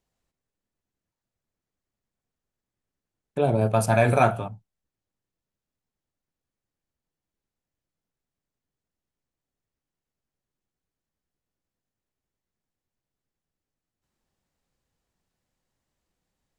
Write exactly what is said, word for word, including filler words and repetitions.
Claro, de pasar el rato.